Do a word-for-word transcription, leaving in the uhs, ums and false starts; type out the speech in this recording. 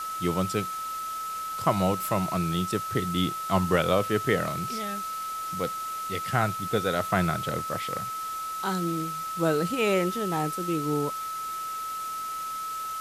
you want to come out from underneath your, the umbrella of your parents. Yeah. But you can't because of that financial pressure. Um, well, here in Trinidad and Tobago,